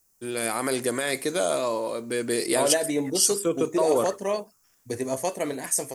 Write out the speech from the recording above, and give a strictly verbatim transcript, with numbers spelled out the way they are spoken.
العمل جماعي كده ب... ب... يعني اه لا، شخص- بينبسط، شخصيته وبتبقى بتتطور. فتره بتبقى فتره من احسن